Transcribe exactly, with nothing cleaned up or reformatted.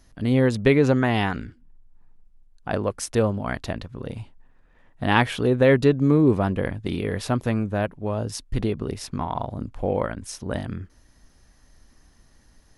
An ear as big as a man. I looked still more attentively, and actually there did move under the ear something that was pitiably small and poor and slim.